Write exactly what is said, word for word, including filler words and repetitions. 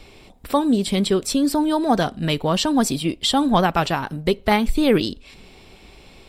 风靡全球轻松幽默的美国生活喜剧《生活大爆炸》 Big Bang Theory。